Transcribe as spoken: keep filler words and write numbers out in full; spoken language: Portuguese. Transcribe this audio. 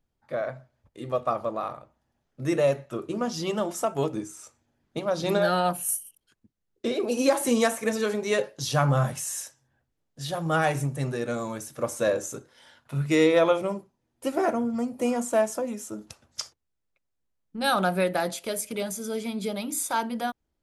Cá, e botava lá direto. Imagina o sabor disso. Imagina. Nossa. E, e assim, as crianças de hoje em dia jamais, jamais entenderão esse processo. Porque elas não tiveram, nem têm acesso a isso. Não, na verdade que as crianças hoje em dia nem sabem da